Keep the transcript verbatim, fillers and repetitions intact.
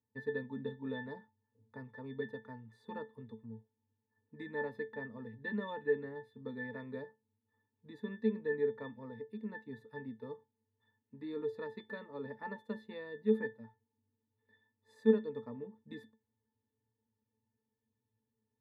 yang sedang gundah gulana, akan kami bacakan surat untukmu. Dinarasikan oleh Dana Wardana sebagai Rangga, disunting dan direkam oleh Ignatius Andito, diilustrasikan oleh Anastasia Joveta. Surat untuk kamu di